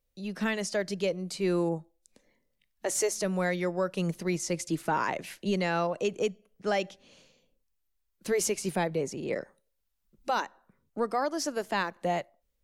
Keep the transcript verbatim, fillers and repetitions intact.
you kind of start to get into a system where you're working three sixty-five, you know, it, it like three sixty-five days a year. But regardless of the fact that